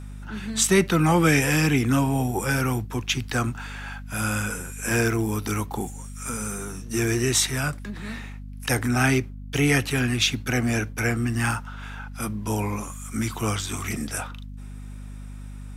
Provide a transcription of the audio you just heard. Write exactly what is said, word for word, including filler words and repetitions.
Mm-hmm. Z tejto novej éry, novou érou počítam éru od roku deväťdesiat, mm-hmm. tak najpriateľnejší premiér pre mňa bol Mikuláš Dzurinda.